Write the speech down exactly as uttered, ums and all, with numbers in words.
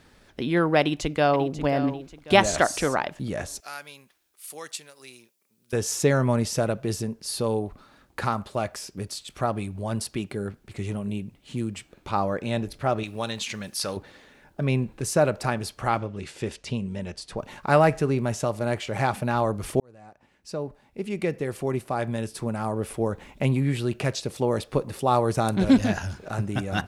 that you're ready to go ready to when go. guests yes. start to arrive. Yes. I mean, fortunately, the ceremony setup isn't so complex. It's probably one speaker because you don't need huge power, and it's probably one instrument. So, I mean, the setup time is probably fifteen minutes. twenty I like to leave myself an extra half an hour before that. So if you get there forty-five minutes to an hour before, and you usually catch the florist putting the flowers on the yeah. on the uh,